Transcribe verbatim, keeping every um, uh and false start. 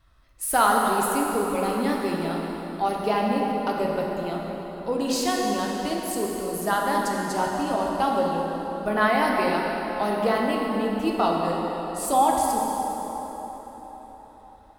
ਸਾਲ ਰੇਸਿਨ ਤੋਂ ਬਣਾਈਆਂ ਗਈਆਂ ਆਰਗੈਨਿਕ ਅਗਰਬੱਤੀਆਂ ਓਡੀਸ਼ਾ ਦੀਆਂ ਤਿੰਨ ਸੌ ਤੋਂ ਜ਼ਿਆਦਾ ਜਨਜਾਤੀ ਔਰਤਾਂ ਵੱਲੋਂ ਬਣਾਇਆ ਗਿਆ ਆਰਗੈਨਿਕ ਮੇਥੀ ਪਾਊਡਰ ਸੌਂਠ ਸੁੱਕ